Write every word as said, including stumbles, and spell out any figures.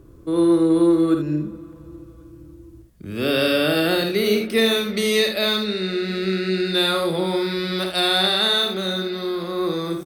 ذلك بأنهم